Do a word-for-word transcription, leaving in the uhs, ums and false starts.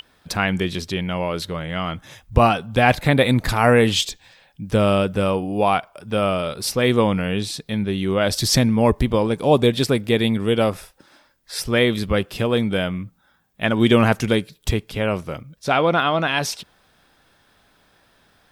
time they just didn't know what was going on. But that kind of encouraged the the what the slave owners in the U S to send more people. Like, oh, they're just like getting rid of slaves by killing them, and we don't have to like take care of them. So I wanna I wanna ask you,